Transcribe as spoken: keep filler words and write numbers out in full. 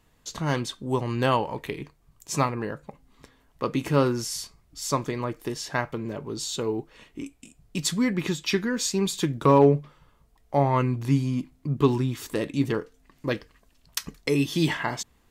times we'll know, okay, it's not a miracle. But because something like this happened that was so... It's weird because Chigurh seems to go on the belief that either, like, A, he has